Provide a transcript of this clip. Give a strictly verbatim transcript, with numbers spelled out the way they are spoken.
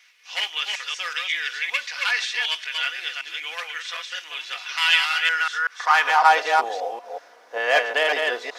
homeless for thirty years. He went to high school up in, I think it was New York or something, was a high honors private high school. And after that, he just